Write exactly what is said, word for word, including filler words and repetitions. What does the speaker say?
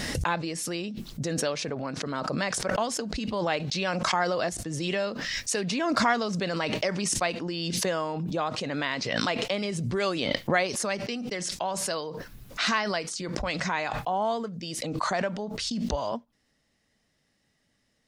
Obviously, Denzel should have won for Malcolm X, but also people like Giancarlo Esposito. So Giancarlo's been in like every Spike Lee film y'all can imagine, like, and is brilliant, right? So I think there's also highlights, to your point, Kaya, all of these incredible people